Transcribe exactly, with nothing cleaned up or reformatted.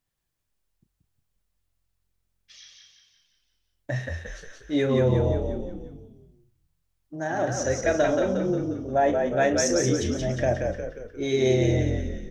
E o... Não, isso aí cada um vai, vai no seu ritmo, né, cara? E